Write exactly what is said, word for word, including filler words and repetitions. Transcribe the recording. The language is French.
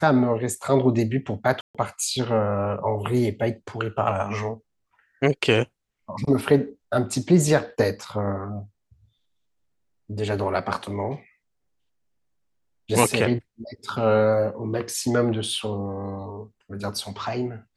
à me restreindre au début pour pas trop partir euh, en vrille et pas être pourri par l'argent. Ok. Alors, je me ferai un petit plaisir peut-être euh, déjà dans l'appartement. Ok. J'essaierai de mettre euh, au maximum de son, on va dire de son prime.